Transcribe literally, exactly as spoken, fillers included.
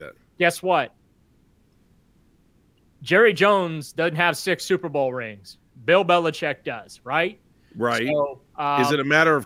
that. Guess what? Jerry Jones doesn't have six Super Bowl rings. Bill Belichick does, right? Right. So, um, is it a matter of